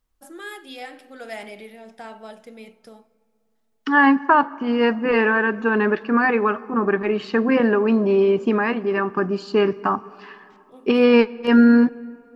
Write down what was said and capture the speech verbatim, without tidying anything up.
Basmati e anche quello Venere in realtà a volte metto. Eh, infatti è vero, hai ragione, perché magari qualcuno preferisce quello, quindi sì, magari gli dai un po' di scelta. Ok. E, ehm,